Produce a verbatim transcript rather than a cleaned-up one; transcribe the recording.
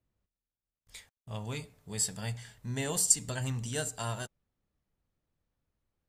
Ah oui, oui, c'est vrai. Mais aussi, Brahim Diaz a